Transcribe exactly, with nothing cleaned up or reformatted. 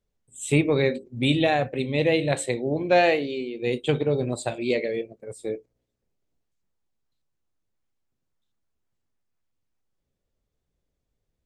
Sí, porque vi la primera y la segunda y de hecho creo que no sabía que había una tercera.